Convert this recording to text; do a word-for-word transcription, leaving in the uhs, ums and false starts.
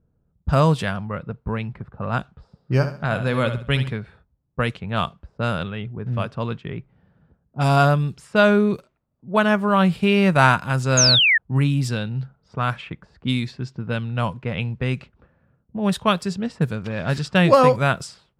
Pearl Jam were at the brink of collapse. Yeah. Uh, they were at the brink of breaking up, certainly, with mm. Vitology. Um, so whenever I hear that as a reason slash excuse as to them not getting big, I'm always quite dismissive of it. I just don't well, think that's